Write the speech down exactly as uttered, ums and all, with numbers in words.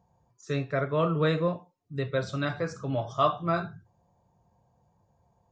Se encargó luego de personajes como Hawkman,